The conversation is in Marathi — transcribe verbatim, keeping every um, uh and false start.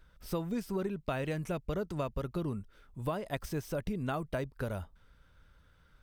सव्हीस वरील पायऱ्यांचा परत वापर करून वाय ॲक्सेससाठी नाव टाइप करा.